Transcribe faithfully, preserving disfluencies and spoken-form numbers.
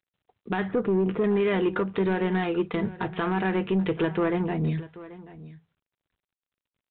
Batzuk ibiltzen dira helikopteroarena egiten atzamarrarekin teklatuaren gainean.